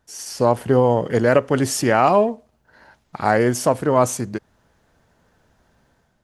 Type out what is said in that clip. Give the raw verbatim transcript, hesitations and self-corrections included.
Sofre um... Ele era policial, aí ele sofre um acidente.